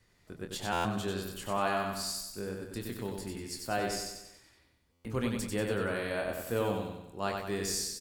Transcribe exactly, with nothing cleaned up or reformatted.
the, the challenges, the triumphs, the difficulties faced in putting together a, a film like this.